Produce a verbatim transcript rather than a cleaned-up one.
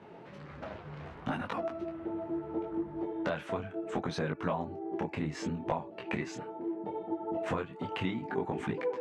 Nei, nettopp. Derfor fokuserer planen på krisen bak krisen. For i krig og konflikt